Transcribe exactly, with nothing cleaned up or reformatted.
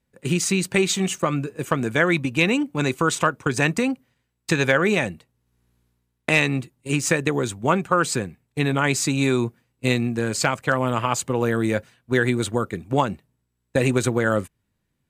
He sees patients from the, from the very beginning, when they first start presenting, to the very end. And he said there was one person in an I C U in the South Carolina hospital area where he was working, one that he was aware of.